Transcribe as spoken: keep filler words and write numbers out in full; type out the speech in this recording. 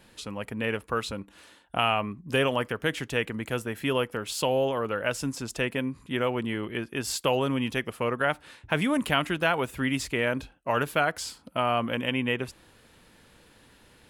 And like a native person, um, they don't like their picture taken because they feel like their soul or their essence is taken, you know, when you is, is stolen when you take the photograph. Have you encountered that with three D scanned artifacts um, and any native?